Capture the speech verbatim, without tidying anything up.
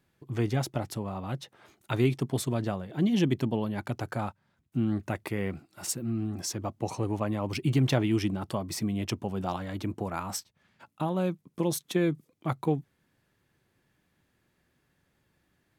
vedia spracovávať a vie ich to posúvať ďalej. A nie, že by to bolo nejaká taká m, také m, seba pochlebovanie, alebo že idem ťa využiť na to, aby si mi niečo povedala, ja idem porásť. Ale proste ako